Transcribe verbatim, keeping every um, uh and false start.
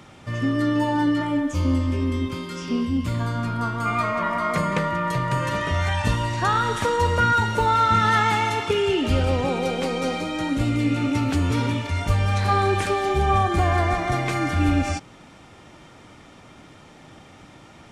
听我们轻轻唱，唱出满怀的忧郁，唱出我们的心。